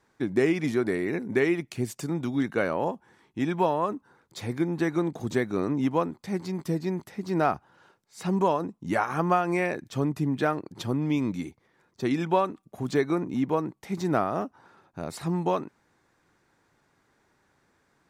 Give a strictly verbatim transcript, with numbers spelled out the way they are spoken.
내일이죠, 내일. 내일 게스트는 누구일까요? 일 번 재근재근 고재근, 이 번 태진태진 태진아, 삼 번 야망의 전 팀장 전민기. 자, 일 번 고재근, 이 번 태진아, 삼 번